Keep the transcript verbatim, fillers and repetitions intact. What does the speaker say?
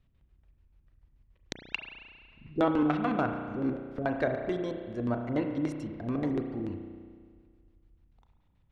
John Mahama de Franka Pinyi de ma N D C amanyɔkuo mu.